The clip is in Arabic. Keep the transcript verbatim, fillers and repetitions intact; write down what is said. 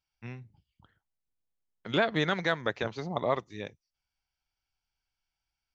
مم. لا، بينام جنبك يعني، مش لازم على الارض يعني.